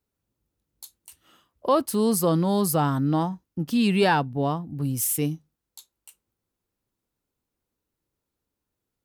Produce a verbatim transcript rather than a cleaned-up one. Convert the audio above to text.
Otu ụzọ n'ụzọ anọ nke iri abụọ bụ ise.